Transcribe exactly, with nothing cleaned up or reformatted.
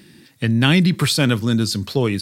And ninety percent of Lynda's employees